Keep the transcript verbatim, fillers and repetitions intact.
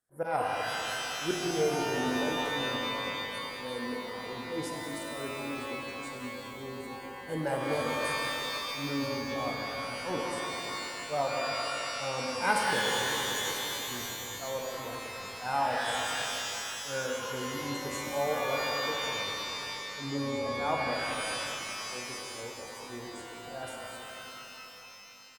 valves, originated in the nineteen when basically started using and magnetics to move uh, components. Well, um, Astro developed valves where they used a small electrical current to move a valve mechanism over the flow of fluids and gases.